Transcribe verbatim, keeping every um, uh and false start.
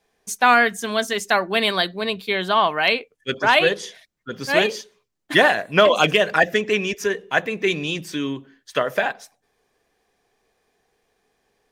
starts and once they start winning, like winning cures all, right? Flip the right? switch. Flip the right? switch. Yeah. No, again, I think they need to, I think they need to start fast.